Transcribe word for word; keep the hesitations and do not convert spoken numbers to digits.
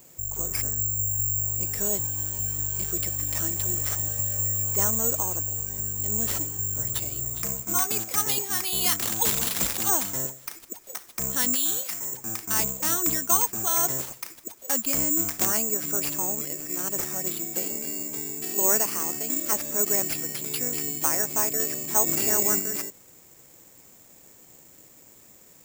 closer? It could, if we took the time to listen. Download Audible and listen for a change. Mommy's coming, honey. Oh. Uh. Honey, I found your golf club. Again? Buying your first home is not as hard as you think. Florida Housing has programs for teachers, firefighters, healthcare workers,